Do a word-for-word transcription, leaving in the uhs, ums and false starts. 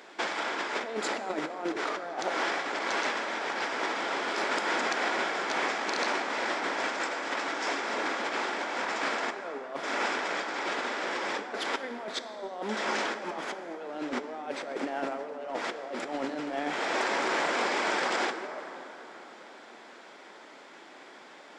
Paint's kind of gone to crap. Oh well. That's pretty much all of them. I got my four-wheeler in the garage right now, and I really don't feel like going in there.